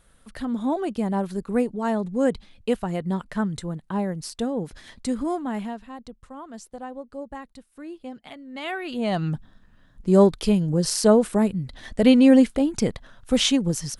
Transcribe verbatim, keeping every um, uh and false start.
have come home again out of the great wild wood, if I had not come to an iron stove, to whom I have had to promise that I will go back to free him and marry him." The old king was so frightened that he nearly fainted, for she was his